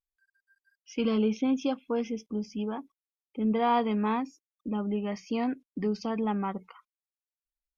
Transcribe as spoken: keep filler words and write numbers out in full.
Si la licencia fuese exclusiva, tendrá además la obligación de usar la marca.